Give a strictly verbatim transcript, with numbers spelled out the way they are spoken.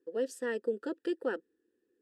Website cung cấp kết quả